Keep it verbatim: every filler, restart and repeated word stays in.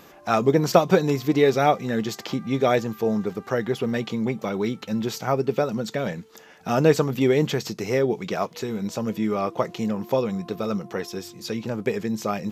Uh, we're going to start putting these videos out, you know, just to keep you guys informed of the progress we're making week by week and just how the development's going. Uh, I know some of you are interested to hear what we get up to, and some of you are quite keen on following the development process, so you can have a bit of insight into